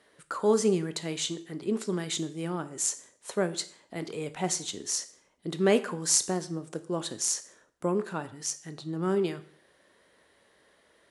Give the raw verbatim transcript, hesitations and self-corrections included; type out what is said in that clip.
causing irritation and inflammation of the eyes, throat and air passages, and may cause spasm of the glottis, bronchitis and pneumonia.